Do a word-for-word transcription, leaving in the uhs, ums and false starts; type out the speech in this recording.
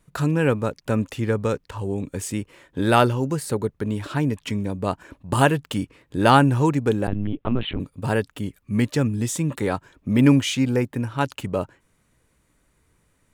ꯈꯪꯅꯔꯕ ꯇꯝꯊꯤꯔꯕ ꯊꯧꯑꯣꯡ ꯑꯁꯤ ꯂꯥꯜꯍꯧꯕ ꯁꯧꯒꯠꯄꯅꯤ ꯍꯥꯏꯅ ꯆꯤꯡꯅꯕ ꯚꯥꯔꯠꯀꯤ ꯂꯥꯟ ꯍꯧꯔꯤꯕ ꯂꯥꯟꯃꯤ ꯑꯃꯁꯨꯡ ꯚꯥꯔꯠꯀꯤ ꯃꯤꯆꯝ ꯂꯤꯁꯤꯡ ꯀꯌꯥ ꯃꯤꯅꯨꯡꯁꯤ ꯂꯩꯇꯅ ꯍꯥꯠꯈꯤꯕ